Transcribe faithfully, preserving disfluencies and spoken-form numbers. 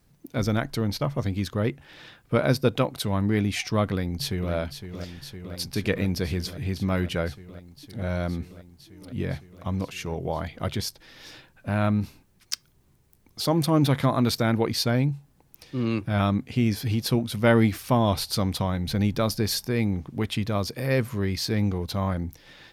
as an actor and stuff. I think he's great. But as the Doctor, I'm really struggling to uh, to, to, to get into his his mojo. Um, yeah, I'm not sure why. I just um, sometimes I can't understand what he's saying. Mm. Um, he's he talks very fast sometimes, and he does this thing which he does every single time.